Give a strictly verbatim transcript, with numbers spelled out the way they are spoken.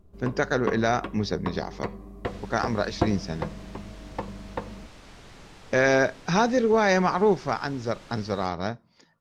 فانتقلوا إلى موسى بن جعفر وكان عمره عشرين سنة. آه هذه الرواية معروفة عن زر عن زرارة